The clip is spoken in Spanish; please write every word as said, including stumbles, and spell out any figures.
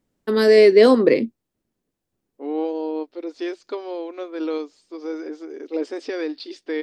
llama de, de hombre. Oh, pero sí es como uno de los, o sea, es, es la esencia del chiste.